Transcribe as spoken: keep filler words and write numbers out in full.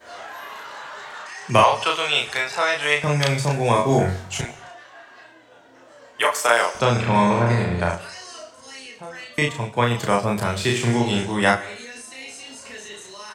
마오쩌둥이 이끈 사회주의 혁명이 성공하고 중국 역사에 없던 경험을 하게 됩니다. 현대주의 정권이 들어선 당시 중국 인구 약